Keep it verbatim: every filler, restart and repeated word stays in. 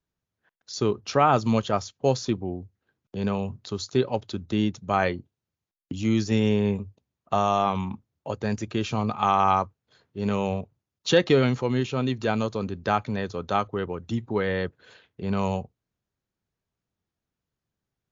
So try as much as possible, you know, to stay up to date by using um, authentication app, you know, check your information if they are not on the dark net or dark web or deep web, you know,